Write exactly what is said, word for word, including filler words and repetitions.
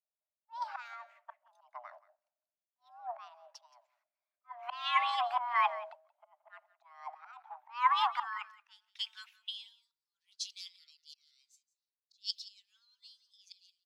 We have figured out inventive, very good, not bad, very good thinking of new original ideas. J K Rowling is an